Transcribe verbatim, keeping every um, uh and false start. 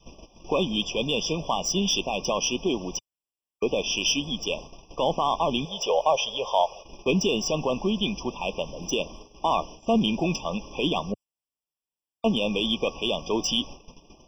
关于全面深化新时代教师队伍的实施意见，稿发二零一九二十一号，文件相关规定出台本文件。二、三民工程培养目三年为一个培养周期。